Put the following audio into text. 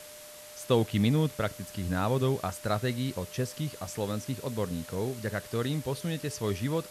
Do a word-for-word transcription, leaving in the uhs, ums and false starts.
Stovky minút praktických návodov a stratégií od českých a slovenských odborníkov, vďaka ktorým posuniete svoj život